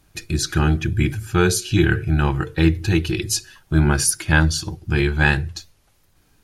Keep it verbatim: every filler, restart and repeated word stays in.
It is going to be the first year in over eight decades we must cancel the event.